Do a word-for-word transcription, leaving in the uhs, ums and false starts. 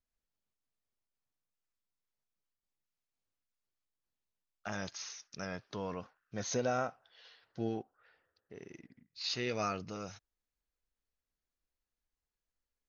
Evet, evet doğru. Mesela bu e, şey vardı.